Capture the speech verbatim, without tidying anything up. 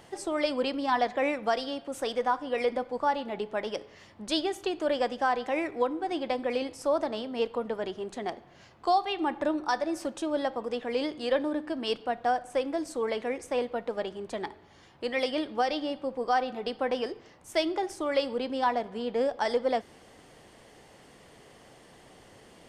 சூளை உரிமையாளர்கள் வரி ஏய்ப்பு செய்ததாக எழுந்த புகாரின் அடிப்படையில் ஜிஎஸ்டி துறை அதிகாரிகள் ஒன்பது இடங்களில் சோதனை மேற்கொண்டு வருகின்றனர். கோவை மற்றும் அதனை சுற்றியுள்ள பகுதிகளில் இருநூறுக்கு மேற்பட்ட செங்கல் சூளைகள் செயல்பட்டு வருகின்றன. இந்நிலையில் வரி ஏய்ப்பு புகாரின் அடிப்படையில் செங்கல் சூளை உரிமையாளர் வீடு, அலுவலக